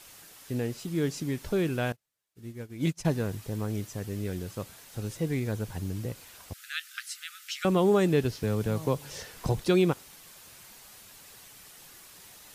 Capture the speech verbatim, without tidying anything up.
지난 십이월 십일 토요일 날 우리가 그 일 차전, 대망 일 차전이 열려서 저도 새벽에 가서 봤는데 어, 그날 아침에 비가 너무 많이 내렸어요. 그래갖고 어. 걱정이 많